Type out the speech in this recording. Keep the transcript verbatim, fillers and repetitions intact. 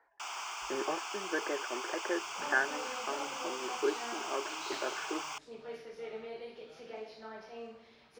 Im Osten wird der komplette Planungsraum vom größten Augenüberschuss